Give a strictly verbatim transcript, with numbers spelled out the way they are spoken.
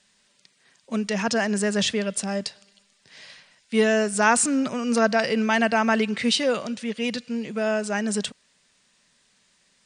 Und er hatte eine sehr, sehr schwere Zeit. Wir saßen in, unserer, in meiner damaligen Küche und wir redeten über seine Situation.